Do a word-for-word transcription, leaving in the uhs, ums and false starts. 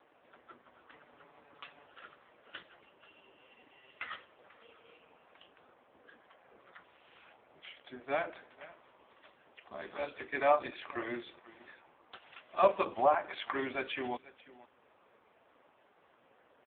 Do that. Like that to get out these screws. Of the black screws that you want.